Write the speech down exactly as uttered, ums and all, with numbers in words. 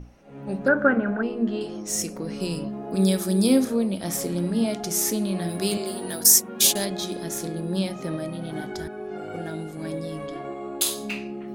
Upepo ni mwingi siku hii. Unyevunyevu ni asilimia tisini na mbili na usilishaji asilimia themanini na tano. Kuna mvua nyingi.